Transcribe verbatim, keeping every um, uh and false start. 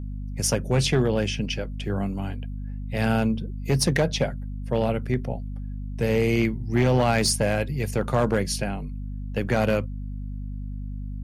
It's like, what's your relationship to your own mind? And it's a gut check for a lot of people. They realize that if their car breaks down, they've got to